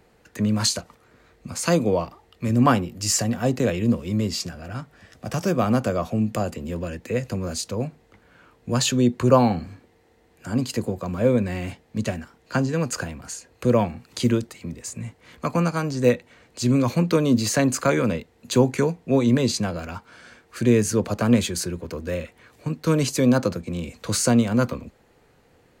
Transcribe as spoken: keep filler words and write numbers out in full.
ってみました。まあ、最後は目の前に実際に相手がいるのをイメージしながら、まあ、例えばあなたがホームパーティーに呼ばれて友達と What should we put on? 何着てこうか迷うよねみたいな感じでも使います。プロン、着るって意味ですね。まあ、こんな感じで自分が本当に実際に使うような状況をイメージしながらフレーズをパターン練習することで、本当に必要になった時にとっさにあなたの